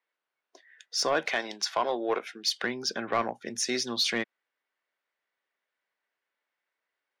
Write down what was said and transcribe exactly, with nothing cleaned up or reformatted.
Side canyons funnel water from springs and runoff in seasonal streams.